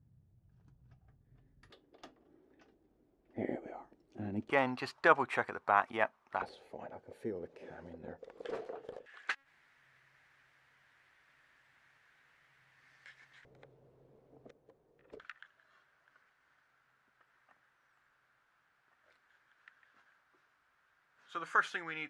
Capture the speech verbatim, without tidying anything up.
Here we are. And again, just double check at the back. Yep, that's fine. I can feel the cam in there. So the first thing we need